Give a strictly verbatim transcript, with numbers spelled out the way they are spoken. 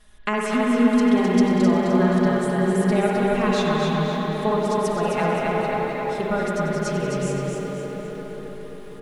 As he moved again to the door and left us, the hysterical passion forced its way out. He burst into tears.